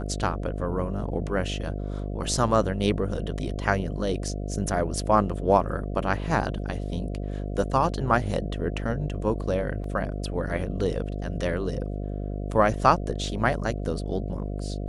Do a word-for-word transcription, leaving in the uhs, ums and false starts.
not stop at Verona or Brescia or some other neighborhood of the Italian lakes, since I was fond of water, but I had, I think, the thought in my head to return to Vauclaire in France, where I had lived and there live, for I thought that she might like those old monks.